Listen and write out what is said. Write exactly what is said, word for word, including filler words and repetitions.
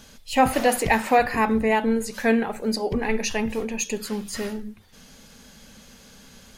Ich hoffe, dass Sie Erfolg haben werden. Sie können auf unsere uneingeschränkte Unterstützung zählen.